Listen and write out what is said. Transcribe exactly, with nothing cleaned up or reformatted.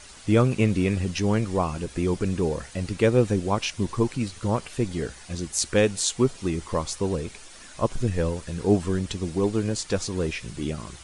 The young Indian had joined Rod at the open door, and together they watched Mukoki's gaunt figure as it sped swiftly across the lake, up the hill, and over into the wilderness desolation beyond.